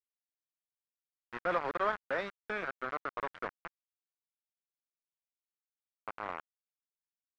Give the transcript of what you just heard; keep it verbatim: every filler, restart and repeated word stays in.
De los otros veinte es una mejor opción. Ah.